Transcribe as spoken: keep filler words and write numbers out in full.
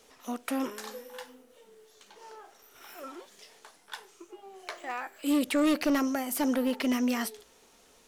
Mutta ja chui kena samdugi kena mias